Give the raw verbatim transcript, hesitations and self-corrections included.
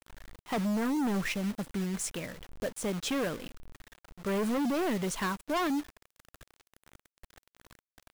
had no notion of being scared, but said cheerily, "Bravely dared is half won."